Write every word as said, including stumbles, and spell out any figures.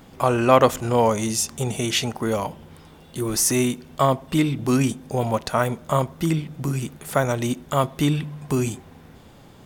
a lot of noise in Haitian Creole. You will say un pile bruit one more time, un pile bruit. Finally, un pile bruit.